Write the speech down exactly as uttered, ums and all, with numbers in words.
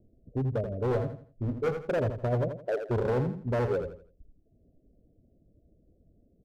Tip de marea i és travessada al corrent del Web.